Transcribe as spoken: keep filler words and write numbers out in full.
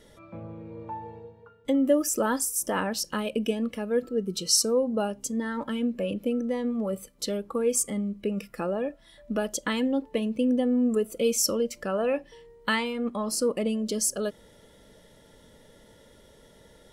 And those last stars I again covered with gesso, but now I'm painting them with turquoise and pink color, but I am not painting them with a solid color. I am also adding just a little